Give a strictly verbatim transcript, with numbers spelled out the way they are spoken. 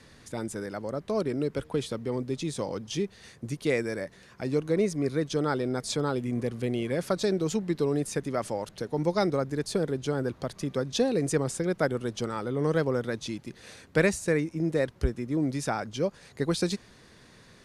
istanze dei lavoratori, e noi per questo abbiamo deciso oggi di chiedere agli organismi regionali e nazionali di intervenire facendo subito un'iniziativa forte, convocando la direzione regionale del partito Agele insieme al segretario regionale, l'onorevole Ragiti, per essere interpreti di un disagio che questa città